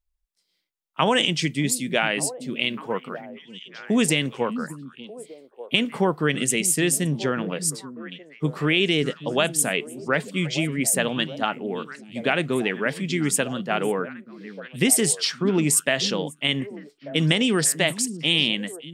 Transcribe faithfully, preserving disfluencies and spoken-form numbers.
I want to introduce you guys to Ann Corcoran. Who is Ann Corcoran? Ann Corcoran is a citizen journalist who created a website, refugee resettlement dot org. You got to go there, refugee resettlement dot org. This is truly special, and in many respects, Ann